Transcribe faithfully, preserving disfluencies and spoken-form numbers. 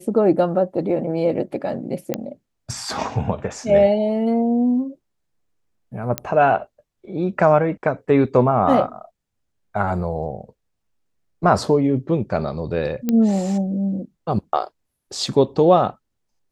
すごい頑張ってるように見えるって感じですよね。そうですへね。え。いやまあただ、いいか悪いかっていうと、はい。まあ、あの、まあそういう文化なので、うんうんうん。まあまあ、仕事は